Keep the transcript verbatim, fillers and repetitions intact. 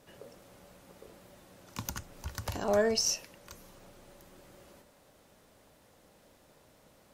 Powers.